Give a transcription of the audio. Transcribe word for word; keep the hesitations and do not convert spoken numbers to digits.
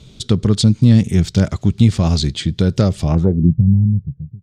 stoprocentně je v té akutní fázi, čili to je ta fáze, kdy tam máme ty